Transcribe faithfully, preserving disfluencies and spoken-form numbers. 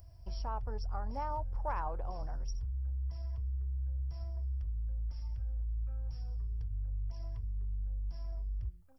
Shoppers are now proud owners.